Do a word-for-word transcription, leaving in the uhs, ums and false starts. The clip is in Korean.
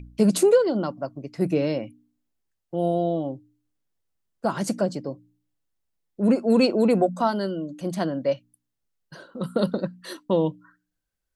되게 충격이었나 보다. 그게 되게. 어, 그 아직까지도. 우리, 우리, 우리 모카는 괜찮은데. 어,